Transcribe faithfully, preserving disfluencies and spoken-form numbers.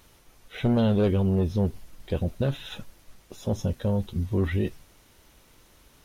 Chemin de la Grande Maison quarante-neuf, cent cinquante Baugé